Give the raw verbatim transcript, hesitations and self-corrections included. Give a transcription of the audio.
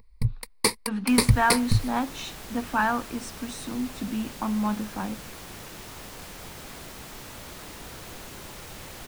If these values match, the file is presumed to be unmodified.